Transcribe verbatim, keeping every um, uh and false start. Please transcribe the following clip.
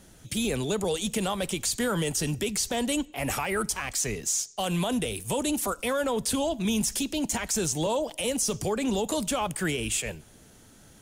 and liberal economic experiments in big spending and higher taxes. On Monday, voting for Erin O'Toole means keeping taxes low and supporting local job creation.